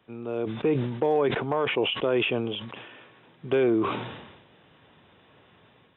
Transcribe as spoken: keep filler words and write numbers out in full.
the big boy commercial stations do.